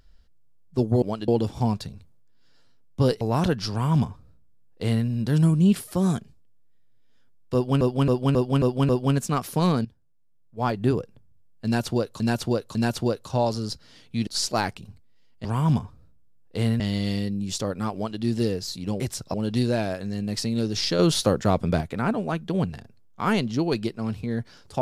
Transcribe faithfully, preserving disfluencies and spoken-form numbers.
the world of haunting, but a lot of drama, and there's no need fun. But when but when but when but when but when but when it's not fun, why do it? And that's what and that's what and that's what causes you to slacking and drama, and and you start not wanting to do this. You don't. It's I want to do that, and then next thing you know, the shows start dropping back, and I don't like doing that. I enjoy getting on here talking